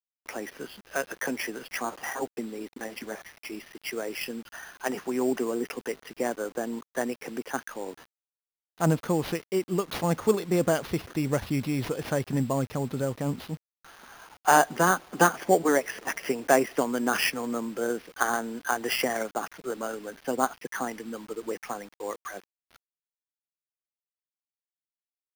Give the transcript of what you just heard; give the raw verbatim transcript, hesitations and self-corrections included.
place that's a country that's trying to help in these major refugee situations, and if we all do a little bit together, then then it can be tackled. And of course, it, it looks like, will it be about fifty refugees that are taken in by Calderdale Council? Uh, that that's what we're expecting based on the national numbers and and a share of that at the moment. So that's the kind of number that we're planning for at present.